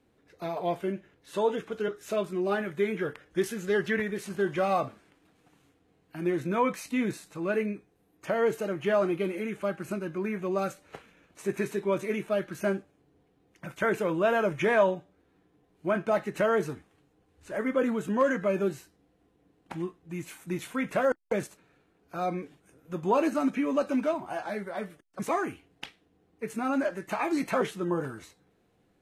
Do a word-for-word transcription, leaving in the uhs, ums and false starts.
Uh, often, soldiers put themselves in the line of danger. This is their duty, this is their job. And there's no excuse to letting terrorists out of jail. And again, eighty-five percent, I believe the last statistic was eighty-five percent of terrorists that were let out of jail went back to terrorism. So everybody was murdered by those these these free terrorists. Um, the blood is on the people who let them go. I, I, I've, I'm sorry. It's not on that. The, obviously terrorists are the murderers.